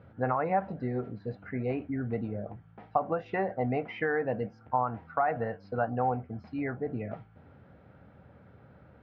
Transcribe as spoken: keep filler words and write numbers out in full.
Then all you have to do is just create your video, publish it, and make sure that it's on private so that no one can see your video.